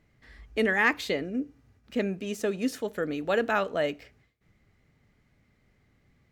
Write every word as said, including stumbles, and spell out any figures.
interaction can be so useful for me. What about like